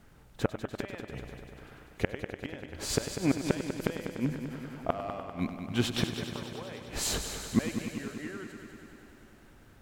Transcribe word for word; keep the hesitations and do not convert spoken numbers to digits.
Okay, again, saying the same thing, um, just two different ways. Making